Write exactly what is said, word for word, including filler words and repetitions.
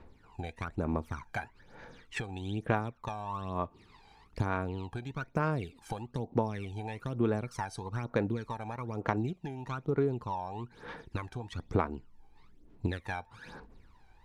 นะครับนำมาฝากกันช่วงนี้ครับก็ทางพื้นที่ภาคใต้ฝนตกบ่อยยังไงก็ดูแลรักษาสุขภาพกันด้วยก็ระมัดระวังกันนิดนึงครับเรื่องของน้ำท่วมฉับพลันนะครับ